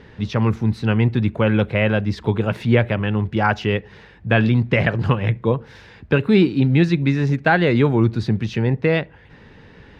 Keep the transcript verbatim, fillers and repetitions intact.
diciamo il funzionamento di quello che è la discografia, che a me non piace dall'interno, ecco. Per cui in Music Business Italia io ho voluto semplicemente